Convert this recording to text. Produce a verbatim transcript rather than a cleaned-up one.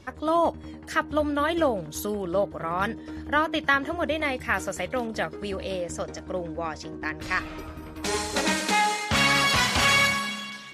รักโลกขับลมน้อยลงสู้โลกร้อนรอติดตามทั้งหมดได้ในข่าวสดสายตรงจาก วี โอ เอ สดจากกรุงวอชิงตันค่ะ